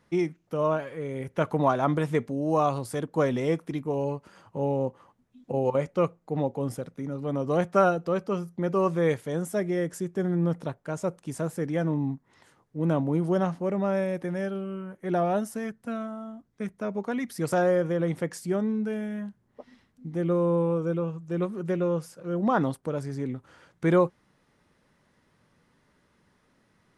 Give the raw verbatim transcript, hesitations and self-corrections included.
Y todos eh, estos como alambres de púas o cerco eléctrico o, o estos como concertinos. Bueno, todo esta, todos estos métodos de defensa que existen en nuestras casas quizás serían un- una muy buena forma de tener el avance de esta, de esta apocalipsis, o sea, de, de la infección de, de, lo- de los, de los, de los eh, humanos, por así decirlo. Pero